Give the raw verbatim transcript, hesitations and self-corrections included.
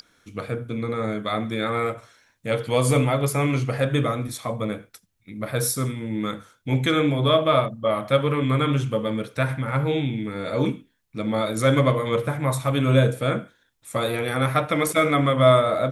مش بحب ان انا يبقى عندي انا، يعني كنت بهزر معاك بس انا مش بحب يبقى عندي صحاب بنات. بحس م- ممكن الموضوع ب- بعتبره ان انا مش ببقى مرتاح معاهم قوي، لما زي ما ببقى مرتاح مع اصحابي الولاد، فاهم؟ فيعني انا حتى مثلا لما